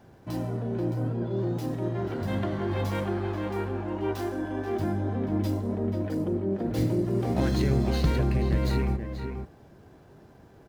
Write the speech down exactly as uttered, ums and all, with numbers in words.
언제 오기 시작했는지